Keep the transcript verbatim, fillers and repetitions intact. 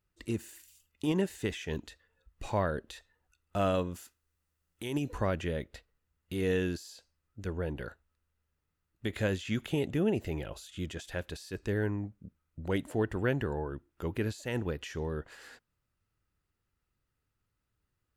if inefficient part of any project is the render, because you can't do anything else. You just have to sit there and wait for it to render, or go get a sandwich, or